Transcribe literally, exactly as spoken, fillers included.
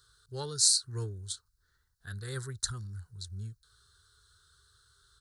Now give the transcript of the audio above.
Wallace rose, and every tongue was mute.